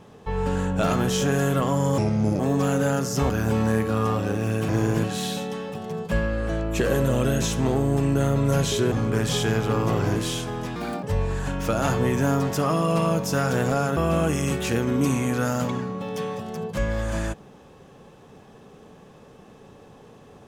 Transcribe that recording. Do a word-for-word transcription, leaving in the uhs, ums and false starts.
همه شعرام اومد از ذوق نگاهش، کنارش موندم نشه بشه راهش. فهمیدم تا ته هر جایی که میرم